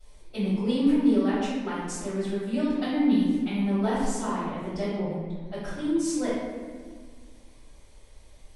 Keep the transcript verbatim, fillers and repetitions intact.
In the gleam from the electric lights, there was revealed underneath and in the left side of the dead woman a clean slit